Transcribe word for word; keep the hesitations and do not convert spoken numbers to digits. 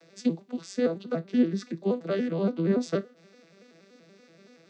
cinco por cento daqueles que contraíram a doença